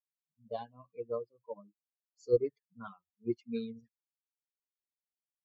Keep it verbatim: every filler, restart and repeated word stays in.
Dano is also called Surit Nag, which means